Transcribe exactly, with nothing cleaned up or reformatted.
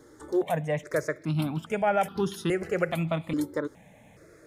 को एडजस्ट कर सकते हैं। उसके बाद आपको सेव के बटन पर क्लिक कर